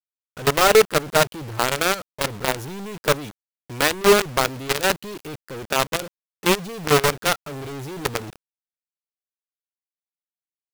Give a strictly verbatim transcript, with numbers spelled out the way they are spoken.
अनिवार्य कविता की धारणा और ब्राजीली कवि मैनुअल बांदिएरा की एक कविता पर एजी ग्रोवर का अंग्रेजी निबंध।